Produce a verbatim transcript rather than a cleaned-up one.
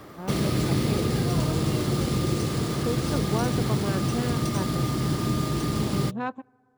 ถ้าเป็นแพ็กเกจรู้สึกว่าจะประมาณห้าพันห้าพัน